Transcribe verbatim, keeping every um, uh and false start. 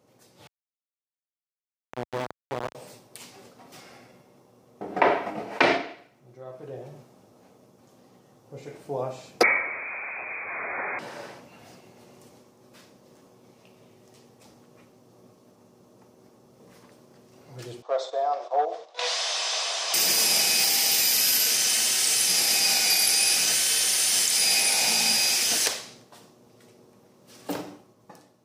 Drop it in. Push it flush. We just press down and hold.